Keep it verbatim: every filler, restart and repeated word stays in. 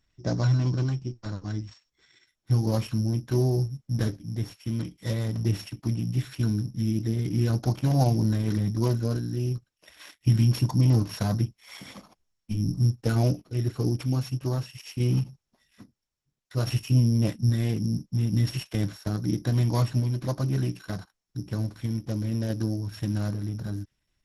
Estava relembrando aqui, cara, mas eu gosto muito da, desse, time, é, desse tipo de, de filme. E ele e é um pouquinho longo, né? Ele é duas horas e, e vinte e cinco minutos, sabe? E, então, ele foi o último assim que eu assisti, que eu assisti né, né, nesses tempos, sabe? E também gosto muito do Tropa de Elite, cara. Que é um filme também, né, do cenário ali brasileiro.